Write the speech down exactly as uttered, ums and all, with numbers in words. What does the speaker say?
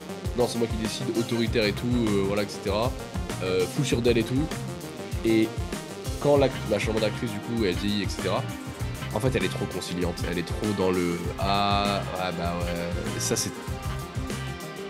non c'est moi qui décide, autoritaire et tout, euh, voilà, et cetera. Euh, fou sur d'elle et tout. Et quand la, la chambre d'actrice, du coup, elle dit, et cetera. En fait, elle est trop conciliante. Elle est trop dans le ah, ah bah ouais, ça c'est.